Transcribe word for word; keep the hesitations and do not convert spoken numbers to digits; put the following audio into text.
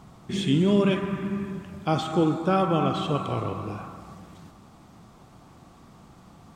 Il Signore ascoltava la sua parola.